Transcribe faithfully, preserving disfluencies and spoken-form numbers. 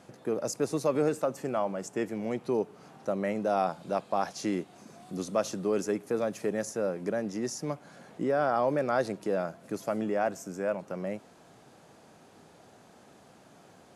As pessoas só vêem o resultado final, mas teve muito também da, da parte dos bastidores aí que fez uma diferença grandíssima. E a, a homenagem que, a, que os familiares fizeram também.